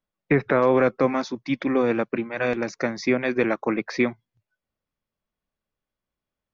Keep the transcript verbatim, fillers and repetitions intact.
Esta obra toma su título de la primera de las canciones de la colección.